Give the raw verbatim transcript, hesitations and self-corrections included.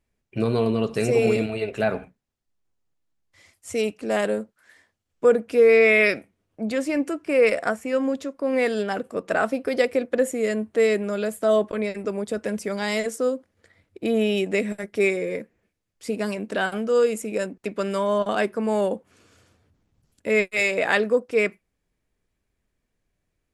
No, no, no lo tengo muy, Sí, muy en claro. sí, claro. Porque yo siento que ha sido mucho con el narcotráfico, ya que el presidente no le ha estado poniendo mucha atención a eso y deja que sigan entrando y sigan, tipo, no hay como eh, algo que